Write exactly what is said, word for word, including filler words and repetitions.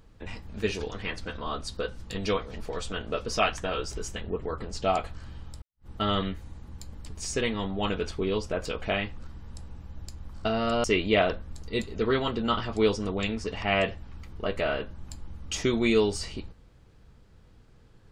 visual enhancement mods, but and joint reinforcement. But besides those, this thing would work in stock. Um, it's sitting on one of its wheels. That's okay. Uh, let's see, yeah, it, the real one did not have wheels in the wings. It had like a two wheels. He